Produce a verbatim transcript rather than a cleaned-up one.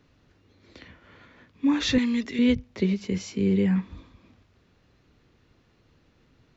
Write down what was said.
маша и медведь третья серия